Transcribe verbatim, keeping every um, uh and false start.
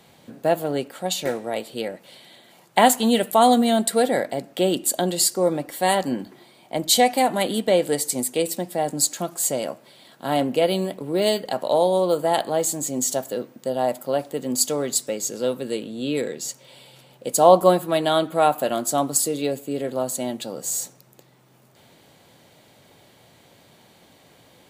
Beverly Crusher right here, asking you to follow me on Twitter at Gates underscore McFadden and check out my eBay listings, Gates McFadden's Trunk Sale. I am getting rid of all of that licensing stuff that, that I have collected in storage spaces over the years. It's all going for my nonprofit, Ensemble Studio Theater Los Angeles.